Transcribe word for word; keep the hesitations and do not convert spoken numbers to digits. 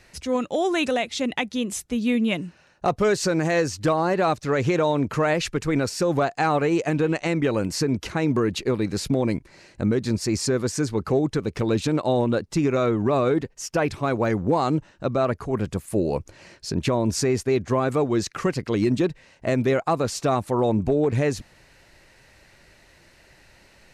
withdrawn all legal action against the union. A person has died after a head-on crash between a silver Audi and an ambulance in Cambridge early this morning. Emergency services were called to the collision on Tiro Road, State Highway one, about a quarter to four. St John says their driver was critically injured and their other staff are on board has